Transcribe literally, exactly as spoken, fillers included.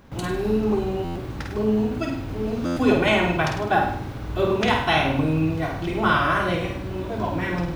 งั้นมึงมึงไปคุยกับแม่มึงไปว่าแบบเออมึงไม่อยากแต่งมึงอยากเลี้ยงหมาอะไรเงี้ยมึงไปบอกแม่มึง